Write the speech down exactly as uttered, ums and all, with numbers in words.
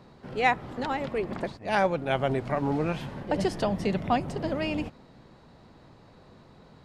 Yeah, no, I agree with it. Yeah, I wouldn't have any problem with it. I just don't see the point in it, really.